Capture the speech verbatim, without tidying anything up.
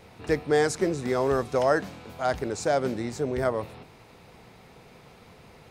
Dick Maskins, the owner of Dart, back in the seventies, and we have a